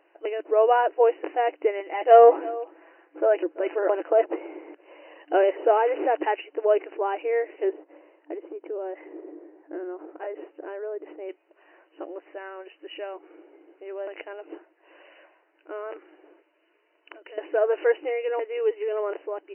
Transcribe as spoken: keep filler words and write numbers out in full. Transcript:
like a robot voice effect and an echo, so like like for a clip. Okay, so I just have Patrick the Boy Can Fly here because I just need to uh I don't know I just I really just need something with sound just to show you what I kind of um. Okay, so the first thing you're gonna want to do is you're gonna want to select the